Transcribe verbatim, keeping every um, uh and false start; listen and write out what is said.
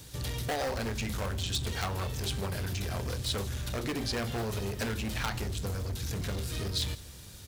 all energy cards just to power up this one energy outlet. So a good example of an energy package that I like to think of is